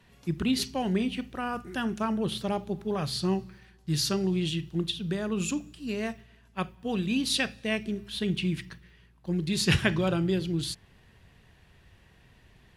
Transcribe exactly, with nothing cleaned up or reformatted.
e principalmente para tentar mostrar à população de São Luís de Pontes Belos o que é a polícia técnico-científica. Como disse agora mesmo